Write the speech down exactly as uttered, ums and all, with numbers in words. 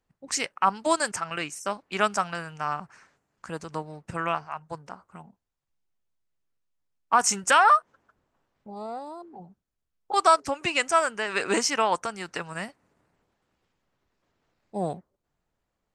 혹시 안 보는 장르 있어? 이런 장르는 나 그래도 너무 별로라서 안 본다. 그런 거. 아, 진짜? 어. 어, 난 좀비 괜찮은데. 왜, 왜 싫어? 어떤 이유 때문에? 어.